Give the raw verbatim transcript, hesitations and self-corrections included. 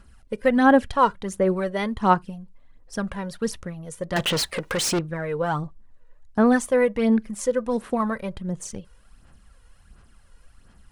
They could not have talked as they were then talking, sometimes whispering, as the Duchess could perceive very well, unless there had been considerable former intimacy.